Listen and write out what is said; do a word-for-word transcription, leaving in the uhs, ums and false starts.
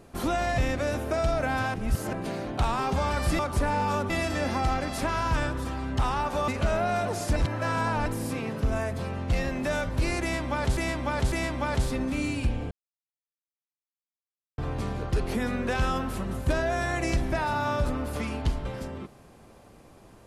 Looking down from thirty thousand feet.